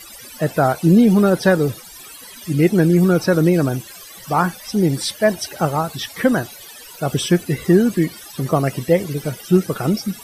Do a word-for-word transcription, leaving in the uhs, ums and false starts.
at der i ni hundrede-tallet, i midten af ni hundrede-tallet mener man, var sådan en spansk-arabisk købmand, der besøgte Hedeby, som godt nok i dag ligger syd for grænsen,